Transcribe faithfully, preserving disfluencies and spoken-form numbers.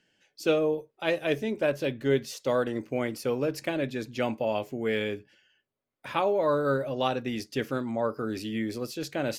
So I, I think that's a good starting point. So let's kind of just jump off with how are a lot of these different markers used? Let's just kind of